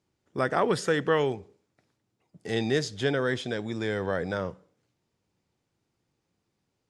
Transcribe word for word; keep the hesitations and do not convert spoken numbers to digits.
Like I would say, bro, in this generation that we live right now,